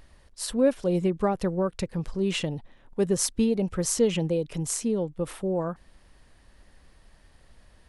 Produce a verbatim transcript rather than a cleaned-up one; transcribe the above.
Swiftly they brought their work to completion with the speed and precision they had concealed before.